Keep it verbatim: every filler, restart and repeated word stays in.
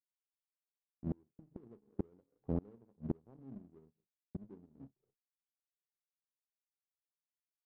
Les cités actuelles sont l'œuvre de Ramon Millet ou de Millet.